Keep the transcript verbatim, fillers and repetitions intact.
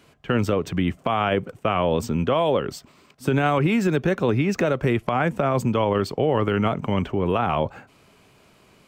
turns out to be five thousand dollars. So now he's in a pickle. He's got to pay five thousand dollars or they're not going to allow